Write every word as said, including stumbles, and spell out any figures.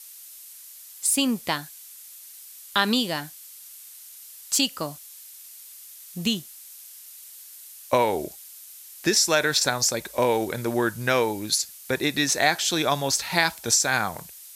cinta, amiga, chico, di. O. This letter sounds like O in the word nose, but it is actually almost half the sound.